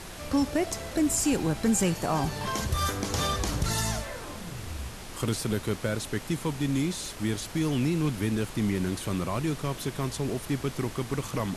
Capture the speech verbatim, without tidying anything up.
pulpit punt co punt za. Christelike perspektief op die nuus weerspieël nie noodwendig die menings van Radio Kaapse Kansel of die betrokke program